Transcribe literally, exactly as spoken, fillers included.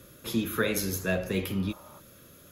key phrases that they can use.